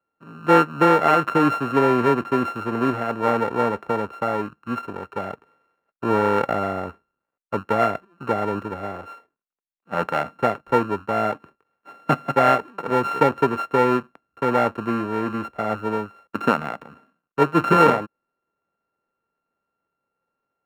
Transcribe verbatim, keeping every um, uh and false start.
there, there are cases, you know, you hear the cases, and we had one at one of clinics I used to work at, where uh, a bat got into the house. Okay. Got played with bat. Bat was sent to the state, turned out to be rabies positive. It can happen. It can.